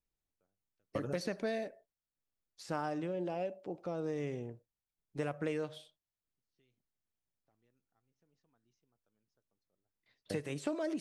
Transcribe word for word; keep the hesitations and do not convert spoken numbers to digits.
¿Te El acuerdas? P S P salió en la época de, de la Play dos. Sí, también a mí se me hizo malísima también esa consola. O ¿Se sea, te hizo